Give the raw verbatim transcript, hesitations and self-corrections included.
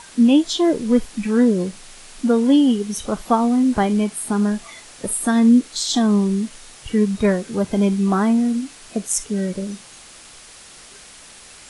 Nature withdrew. The leaves were fallen by midsummer. The sun shone through dirt with an admired obscurity.